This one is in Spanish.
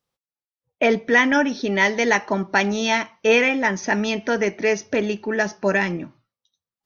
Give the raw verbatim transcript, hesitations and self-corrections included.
El plan original de la compañía era el lanzamiento de tres películas por año.